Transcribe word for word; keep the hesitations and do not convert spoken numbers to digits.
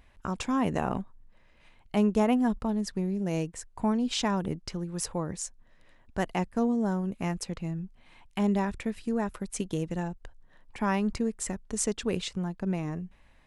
I'll try, though." And getting up on his weary legs, Corny shouted till he was hoarse. But Echo alone answered him, and after a few efforts he gave it up, trying to accept the situation like a man.